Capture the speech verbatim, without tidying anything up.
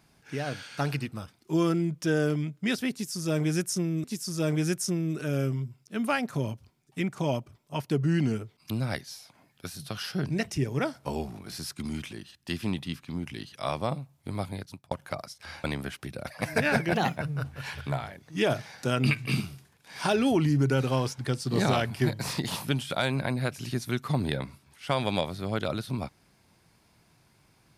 Ja, danke Dietmar. Und ähm, mir ist wichtig zu sagen, wir sitzen, wichtig zu sagen, wir sitzen ähm, im Weinkorb, in Korb, auf der Bühne. Nice. Das ist doch schön. Nett hier, oder? Oh, es ist gemütlich. Definitiv gemütlich. Aber wir machen jetzt einen Podcast. Den nehmen wir später. Ja, genau. Nein. Ja, dann hallo, Liebe da draußen, kannst du doch ja, sagen, Kim. Ich wünsche allen ein herzliches Willkommen hier. Schauen wir mal, was wir heute alles so machen.